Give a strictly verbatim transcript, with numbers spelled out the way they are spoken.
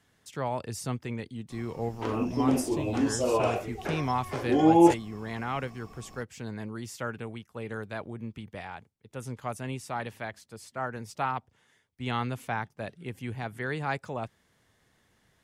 Cholesterol is something that you do over months to years. So if you came off of it, let's say you ran out of your prescription and then restarted a week later, that wouldn't be bad. It doesn't cause any side effects to start and stop beyond the fact that if you have very high cholesterol,